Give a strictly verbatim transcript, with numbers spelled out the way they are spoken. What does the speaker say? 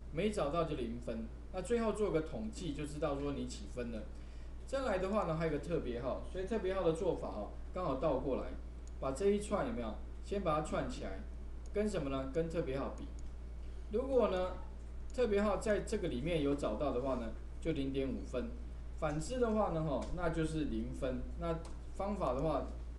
没找到就零分。那最后做个统计就知道说你几分了。再来的话呢，还有个特别号，所以特别号的做法哦，刚好倒过来，把这一串有没有？先把它串起来，跟什么呢？跟特别号比。如果呢，特别号在这个里面有找到的话呢，就 零点五分。反之的话呢，哈，那就是零分。那方法的话，